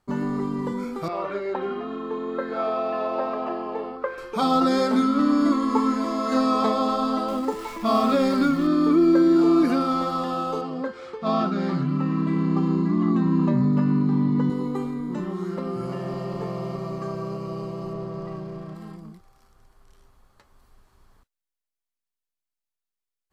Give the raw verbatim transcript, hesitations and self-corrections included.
Hallelujah, hallelujah, hallelujah, hallelujah.